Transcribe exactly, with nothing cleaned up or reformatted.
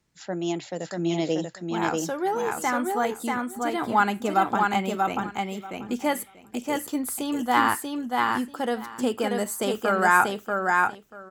for me and for the for community. For the community. Wow. So really wow. sounds so really like you sounds didn't like want to give up on anything. Give up on anything because because it can seem it that can seem that you could have taken the safer route. Safer route.